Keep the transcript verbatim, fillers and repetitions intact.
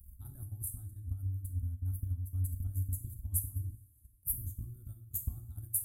alle Haushalte in Baden-Württemberg nachher um zwanzig Uhr dreißig das Licht ausmachen. Für eine Stunde, dann sparen alle